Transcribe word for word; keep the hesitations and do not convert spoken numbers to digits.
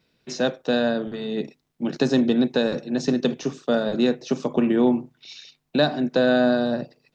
ثابته، ب- ملتزم بان انت الناس اللي انت بتشوفها ديت تشوفها كل يوم. لا انت